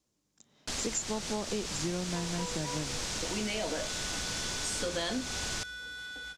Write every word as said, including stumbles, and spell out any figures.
six four four eight zero nine nine seven. We nailed it. So then?